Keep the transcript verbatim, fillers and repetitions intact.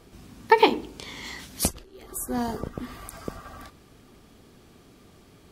Okay, so yes, uh,